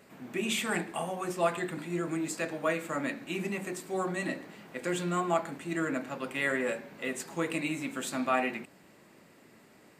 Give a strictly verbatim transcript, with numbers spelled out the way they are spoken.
Be sure and always lock your computer when you step away from it, even if it's for a minute. If there's an unlocked computer in a public area, it's quick and easy for somebody to